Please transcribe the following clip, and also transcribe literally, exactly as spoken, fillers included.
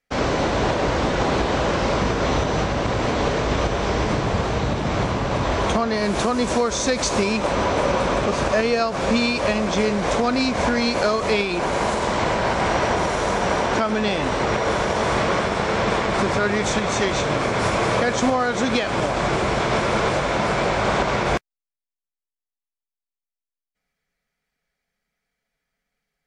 And twenty-four sixty with A L P engine twenty-three oh eight coming in to thirtieth Street Station. Catch more as we get more.